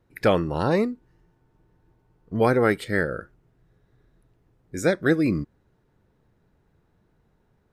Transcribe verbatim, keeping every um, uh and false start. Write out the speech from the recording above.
online? Why do I care? Is that really...